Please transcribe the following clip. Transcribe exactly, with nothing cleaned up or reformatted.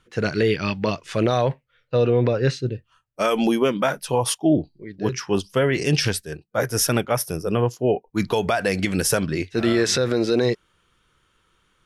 to that later. But for now, tell them about yesterday. Um, we went back to our school, which was very interesting. Back to Saint Augustine's. I never thought we'd go back there and give an assembly. To the um, year sevens and eight.